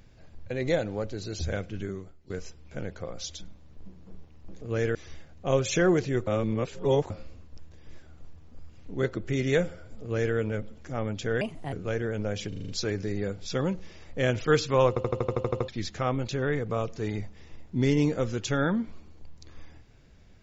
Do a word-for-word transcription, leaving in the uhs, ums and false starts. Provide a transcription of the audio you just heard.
And again, what does this have to do with Pentecost? Later, I'll share with you um, Wikipedia later in the commentary, later in, I should say, the uh, sermon. And first of all, his commentary about the meaning of the term.